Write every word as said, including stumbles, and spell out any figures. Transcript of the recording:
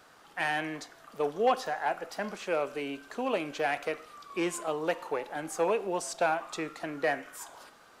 and the water at the temperature of the cooling jacket is a liquid, and so it will start to condense.